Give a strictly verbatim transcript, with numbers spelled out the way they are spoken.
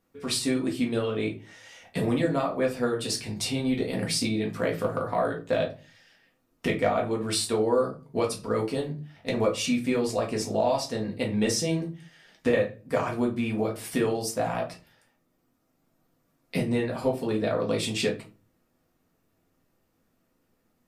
Pursue it with humility. And when you're not with her, just continue to intercede and pray for her heart that, that God would restore what's broken and what she feels like is lost and, and missing, that God would be what fills that. And then hopefully that relationship